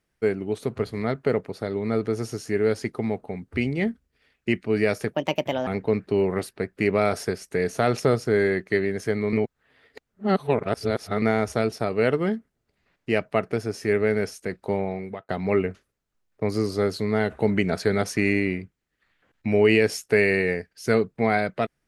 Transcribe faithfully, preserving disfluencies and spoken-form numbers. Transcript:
del gusto personal, pero pues algunas veces se sirve así como con piña y pues ya se Cuenta que te lo dan. van con tus respectivas este, salsas eh, que viene siendo un- una jorraza sana salsa verde y aparte se sirven este con guacamole. Entonces, o sea, es una combinación así muy este se- pa- para